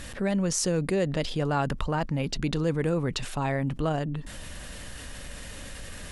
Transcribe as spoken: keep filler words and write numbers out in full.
Karen was so good that he allowed the Palatinate to be delivered over to fire and blood.